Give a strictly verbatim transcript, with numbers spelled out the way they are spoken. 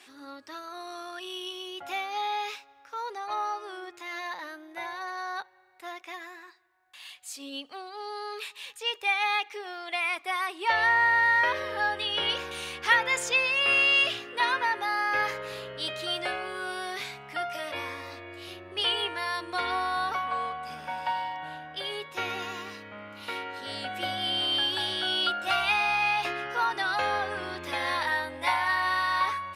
届いてこの歌あなたが信じてくれたように裸足のまま生き抜くから見守っていて響いてこの歌